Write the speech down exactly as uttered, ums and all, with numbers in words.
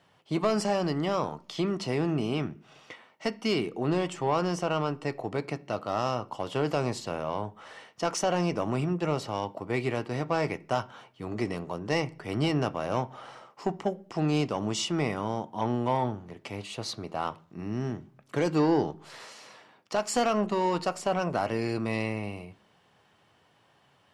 이번 사연은요, 김재윤님. 햇띠, 오늘 좋아하는 사람한테 고백했다가 거절당했어요. 짝사랑이 너무 힘들어서 고백이라도 해봐야겠다 용기 낸 건데 괜히 했나봐요. 후폭풍이 너무 심해요. 엉엉 이렇게 해주셨습니다. 음, 그래도 짝사랑도 짝사랑 나름의